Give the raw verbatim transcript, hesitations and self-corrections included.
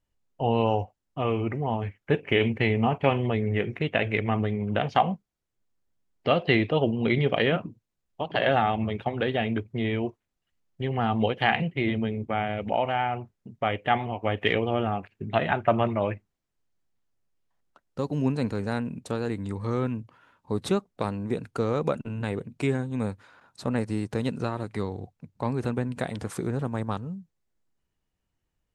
Ồ, ừ đúng rồi, tiết kiệm thì nó cho mình những cái trải nghiệm mà mình đã sống. Tớ thì tớ cũng nghĩ như vậy á. Có thể là mình không để dành được nhiều, nhưng mà mỗi tháng thì mình và bỏ ra vài trăm hoặc vài triệu thôi là mình thấy an tâm hơn rồi. Tớ cũng muốn dành thời gian cho gia đình nhiều hơn. Hồi trước toàn viện cớ bận này bận kia, nhưng mà sau này thì tớ nhận ra là kiểu có người thân bên cạnh thật sự rất là may mắn.